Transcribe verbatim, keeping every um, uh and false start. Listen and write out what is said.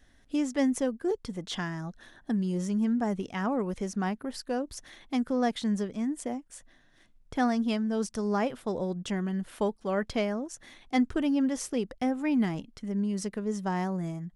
He has been so good to the child, amusing him by the hour with his microscopes and collections of insects, telling him those delightful old German folklore tales, and putting him to sleep every night to the music of his violin.